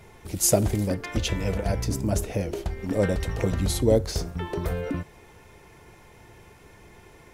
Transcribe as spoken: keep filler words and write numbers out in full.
It's something that each and every artist must have in order to produce works.